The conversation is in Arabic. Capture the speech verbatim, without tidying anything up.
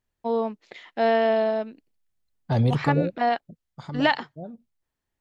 آه، أمير محمد. كرارة. محمد لا. سلام.